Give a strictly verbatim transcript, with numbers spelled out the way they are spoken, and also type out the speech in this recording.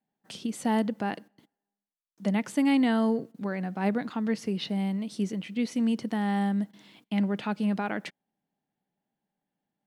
he said, but the next thing I know, we're in a vibrant conversation. He's introducing me to them and we're talking about our trip.